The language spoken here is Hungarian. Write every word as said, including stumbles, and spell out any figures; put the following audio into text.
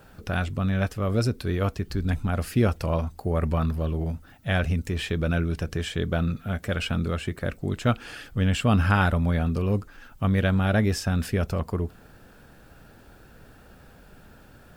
társban, illetve a vezetői attitűdnek már a fiatal korban való elhintésében, elültetésében keresendő a siker kulcsa, ugyanis van három olyan dolog, amire már egészen fiatalkorú